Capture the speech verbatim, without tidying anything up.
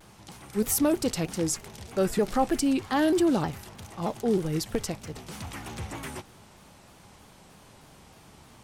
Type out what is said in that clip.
With smoke detectors, both your property and your life are always protected.